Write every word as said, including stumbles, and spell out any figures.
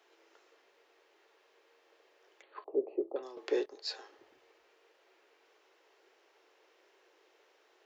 Включи канал Пятница.